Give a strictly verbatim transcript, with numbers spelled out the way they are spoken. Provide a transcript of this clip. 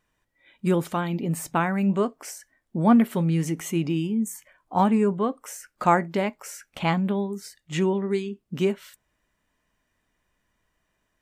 You'll find inspiring books, wonderful music C Ds, audiobooks, card decks, candles, jewelry, gifts.